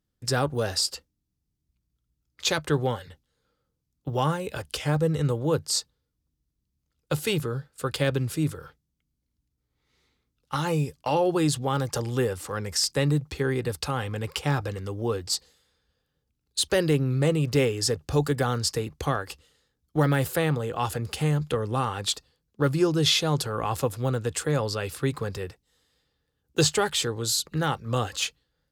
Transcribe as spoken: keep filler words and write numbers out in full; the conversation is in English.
It's Out West. Chapter one. Why a Cabin in the Woods? A fever for cabin fever. I always wanted to live for an extended period of time in a cabin in the woods, spending many days at Pokagon State Park, where my family often camped or lodged, revealed a shelter off of one of the trails I frequented. The structure was not much.